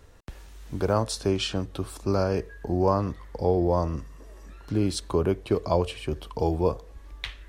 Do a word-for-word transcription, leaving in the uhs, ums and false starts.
Ground station to fly one oh one. Please correct your altitude. Over.